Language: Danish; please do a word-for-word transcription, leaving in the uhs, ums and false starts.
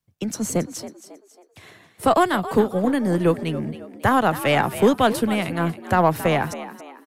Interessant. For under coronanedlukningen, der var der færre fodboldturneringer, der var færre